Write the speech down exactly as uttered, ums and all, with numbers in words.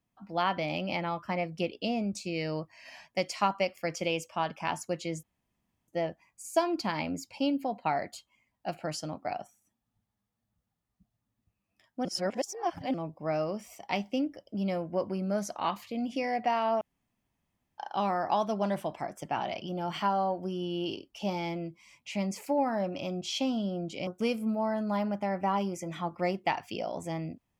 blabbing and I'll kind of get into the topic for today's podcast, which is the sometimes painful part of personal growth. When personal growth, I think, you know, what we most often hear about are all the wonderful parts about it, you know, how we can transform and change and live more in line with our values and how great that feels. And